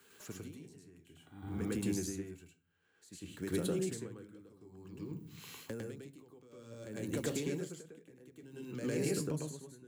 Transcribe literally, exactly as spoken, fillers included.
verdienen zeker. Met die zever. Ik weet dat niet, maar ik wil dat gewoon doen. En dan ben ik op... Uh, en ik had geen versterker. En ik heb een, mijn eerste bas was...